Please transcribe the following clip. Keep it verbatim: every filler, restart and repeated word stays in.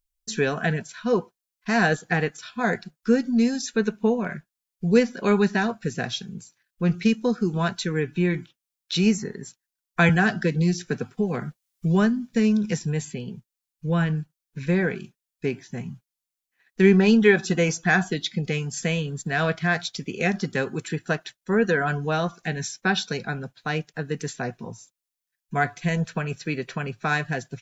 Israel and its hope has at its heart good news for the poor, with or without possessions. When people who want to revere Jesus are not good news for the poor, one thing is missing, one very big thing. The remainder of today's passage contains sayings now attached to the antidote which reflect further on wealth and especially on the plight of the disciples. Mark ten, twenty-three to twenty-five has the